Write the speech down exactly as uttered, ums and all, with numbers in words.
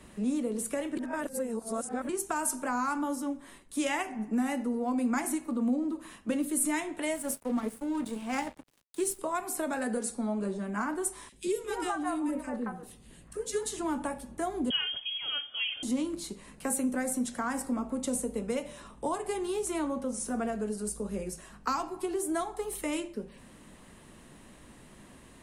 eles querem privar os erros, abrir espaço para a Amazon, que é, né, do homem mais rico do mundo, beneficiar empresas como iFood, Rappi, que exploram os trabalhadores com longas jornadas, e o Magalu e o Mercado Livre. Então, diante de um ataque tão grande, gente, que as centrais sindicais, como a C U T e a C T B, organizem a luta dos trabalhadores dos Correios, algo que eles não têm feito.